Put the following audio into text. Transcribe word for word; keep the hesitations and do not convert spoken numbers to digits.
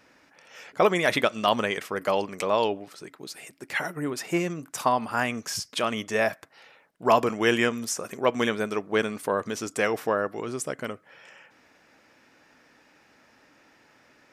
Colm Meaney actually got nominated for a Golden Globe. It was like, was it, the category was him, Tom Hanks, Johnny Depp, Robin Williams. I think Robin Williams ended up winning for Missus Doubtfire, but it was just that kind of